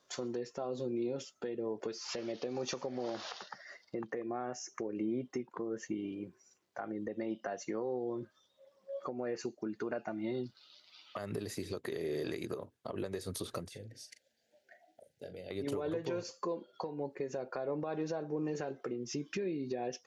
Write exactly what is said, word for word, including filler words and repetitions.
son de Estados Unidos, pero pues se mete mucho como en temas políticos y también de meditación, como de su cultura también. Ándale, sí es lo que he leído. Hablan de eso en sus canciones. También hay otro Igual grupo. ellos co- como que sacaron varios álbumes al principio y ya después